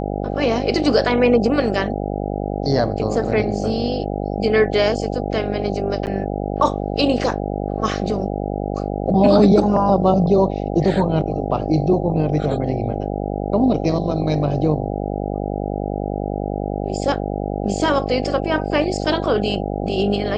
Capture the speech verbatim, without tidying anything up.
apa ya? Itu juga time management kan? Iya betul, Pizza manajemen. Frenzy, Dinner Dash itu time management. Oh, ini Kak, Mahjong. Oh iya, mahjong. Itu aku ngerti sumpah. Itu aku ngerti cara mainnya gimana. Kamu ngerti main, main mahjong? Bisa, bisa waktu itu. Tapi aku kayaknya sekarang kalau di di ini